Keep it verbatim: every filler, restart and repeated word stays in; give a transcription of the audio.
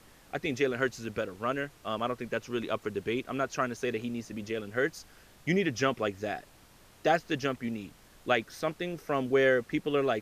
I think Jalen Hurts is a better runner. Um, I don't think that's really up for debate. I'm not trying to say that he needs to be Jalen Hurts. You need a jump like that. That's the jump you need. Like something from where people are like,